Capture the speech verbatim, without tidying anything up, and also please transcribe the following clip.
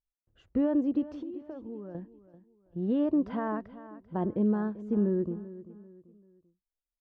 Spüren Sie die tiefe Ruhe, jeden Tag, wann immer Sie mögen.